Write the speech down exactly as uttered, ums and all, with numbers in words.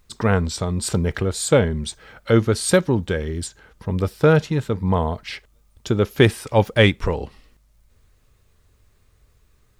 grandson Sir Nicholas Soames over several days from the thirtieth of March to the fifth of April.